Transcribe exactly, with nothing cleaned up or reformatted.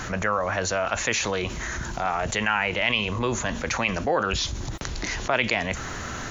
Maduro has uh, officially uh, denied any movement between the borders. But again, if